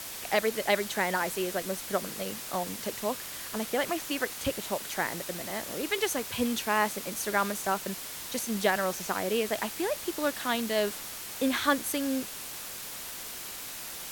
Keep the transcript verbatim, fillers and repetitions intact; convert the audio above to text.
every, every trend I see is like most predominantly on TikTok. And I feel like my favorite TikTok trend at the minute, or even just like Pinterest and Instagram and stuff, and just in general society, is like I feel like people are kind of enhancing